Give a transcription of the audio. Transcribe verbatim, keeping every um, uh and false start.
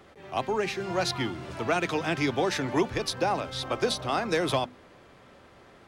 Operation Rescue with the radical anti-abortion group hits Dallas, but this time there's a...